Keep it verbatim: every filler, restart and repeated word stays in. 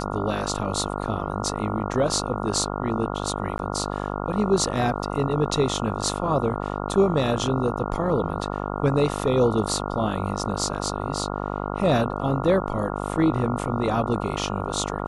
the last House of Commons a redress of this religious grievance, but he was apt, in imitation of his father, to imagine that the Parliament, when they failed of supplying his necessities, had, on their part, freed him from the obligation of a strict